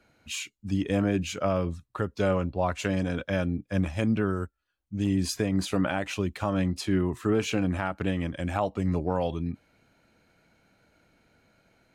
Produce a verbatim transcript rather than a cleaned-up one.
the image of crypto and blockchain and, and, and hinder these things from actually coming to fruition and happening and, and helping the world. And